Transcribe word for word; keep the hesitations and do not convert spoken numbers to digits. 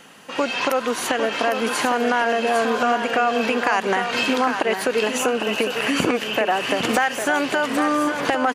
Cu produsele tradiționale, adică din carne. Prețurile sunt un pic diferite, dar sunt pe măsură.